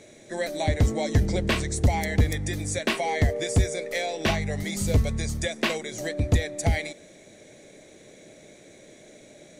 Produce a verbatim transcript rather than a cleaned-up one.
Cigarette lighters while your clippers expired and it didn't set fire. This isn't L Light or Misa, but this death note is written dead tiny.